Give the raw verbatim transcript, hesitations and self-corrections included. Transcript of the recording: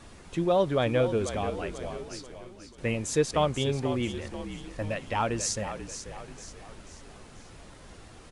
Too well do I know those godlike ones. They insist on being believed in, and that doubt is sin.